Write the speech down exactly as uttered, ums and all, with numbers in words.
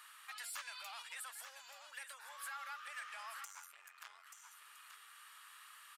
At the synagogue, it's a full moon, let the wolves out, I've been a dog.